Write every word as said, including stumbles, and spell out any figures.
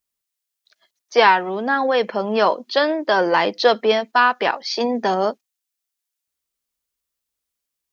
假如那位朋友真的来这边发表心得